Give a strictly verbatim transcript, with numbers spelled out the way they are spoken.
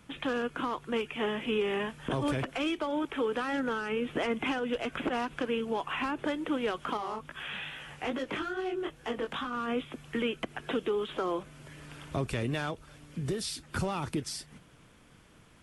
Master clockmaker here, okay, who's able to diagnose and tell you exactly what happened to your clock, and the time and the price lead to do so. Okay, now this clock, it's